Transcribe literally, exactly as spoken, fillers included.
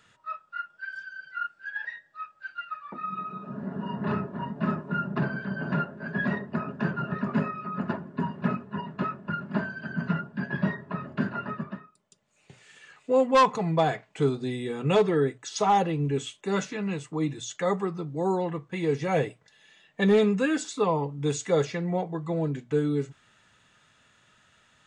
Well, welcome back to the another exciting discussion as we discover the world of Piaget. And in this uh, discussion, what we're going to do is